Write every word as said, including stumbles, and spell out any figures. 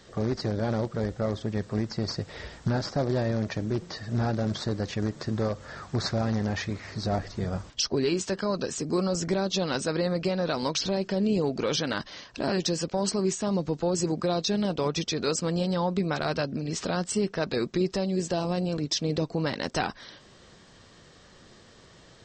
policije, organa uprave, pravosuđa i policije se nastavlja i on će biti, nadam se da će biti do usvajanja naših zahtjeva. Škulj je istakao da sigurnost građana za vrijeme generalnog štrajka nije ugrožena. Radit će se poslovi samo po pozivu građana, doći će do smanjenja obima rada administracije kada je u pitanju izdavanje ličnih dokumenata.